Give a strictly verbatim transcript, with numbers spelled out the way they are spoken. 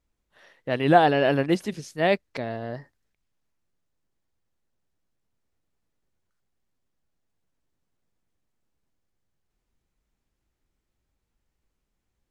يعني لا، انا انا نفسي في سناك آه،